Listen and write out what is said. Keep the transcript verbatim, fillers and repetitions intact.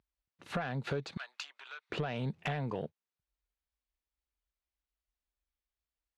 Frankfurt mandibular plane angle.